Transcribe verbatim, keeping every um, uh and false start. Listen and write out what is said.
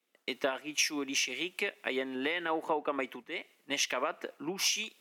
eta argitsu elixerik, haien lehen aurra okan baitute, neska bat, Lucy